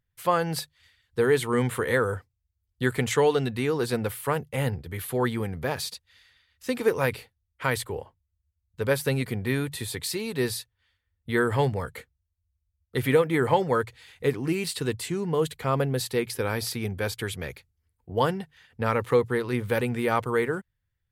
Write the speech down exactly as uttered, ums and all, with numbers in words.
Funds, there is room for error. Your control in the deal is in the front end before you invest. Think of it like high school. The best thing you can do to succeed is your homework. If you don't do your homework, it leads to the two most common mistakes that I see investors make. One, not appropriately vetting the operator.